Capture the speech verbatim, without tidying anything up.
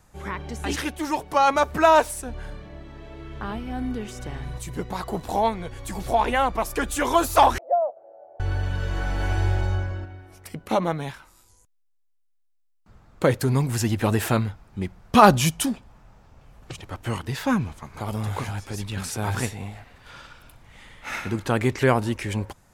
Practicing. Elle serait toujours pas à ma place. I understand. Tu peux pas comprendre. Tu comprends rien parce que tu ressens rien. T'es pas ma mère. Pas étonnant que vous ayez peur des femmes. Mais pas du tout. Je n'ai pas peur des femmes. Enfin, pardon, j'aurais pas dû dire ça. Vrai. Le docteur Gettler dit que je ne